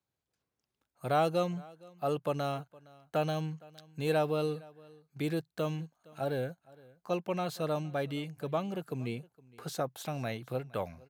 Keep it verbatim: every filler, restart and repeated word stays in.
रागम, अल्पना, तनम, निरावल, विरुत्तम आरो कल्पनास्वरम बायदि गोबां रोखोमनि फोसाबस्रांनायफोर दं।